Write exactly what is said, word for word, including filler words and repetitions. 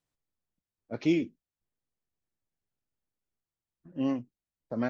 اكيد. امم. تمام.